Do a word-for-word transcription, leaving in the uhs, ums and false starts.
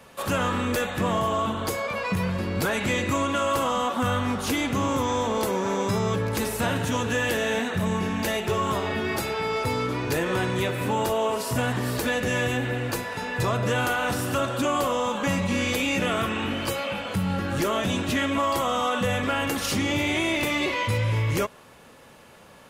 دم به پا مگه گناهم کی بود که سر شده اون نگاه به من یه فرصت بده تا دستاتو بگیرم یا این که مال من چی